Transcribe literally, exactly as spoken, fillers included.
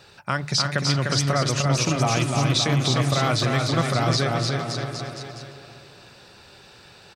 Anche se Anche cammino se per strada o sono sull'iPhone, sento una frase, leggo una frase